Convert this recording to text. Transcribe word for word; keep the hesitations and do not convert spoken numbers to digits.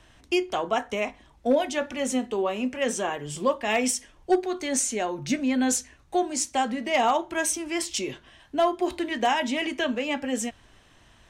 e Taubaté, onde apresentou a empresários locais o potencial de Minas como estado ideal para se investir. Na oportunidade, ele também apresentou